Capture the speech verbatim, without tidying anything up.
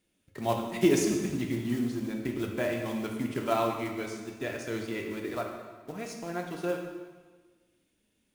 commodity or something you can use, and then people are betting on the future value versus the debt associated with it. Like, why is financial services?